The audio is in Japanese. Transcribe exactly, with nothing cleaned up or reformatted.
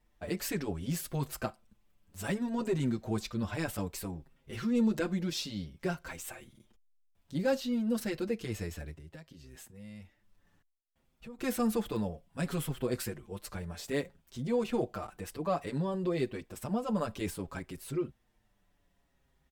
Excel を e スポーツ化、財務モデリング構築の速さを競う エフエムダブリューシー が開催。ギガジーンのサイトで掲載されていた記事ですね。表計算ソフトの Microsoft Excel を使いまして、企業評価ですとか エムアンドエー といった様々なケースを解決する